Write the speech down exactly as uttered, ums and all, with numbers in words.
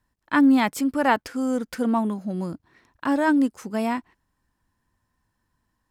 आंनि आथिंफोरा थोर थोर मावनो हमो आरो आंनि खुगाआ